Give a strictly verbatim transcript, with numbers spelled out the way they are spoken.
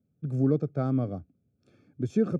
גבולות הטעם הרע. בשיר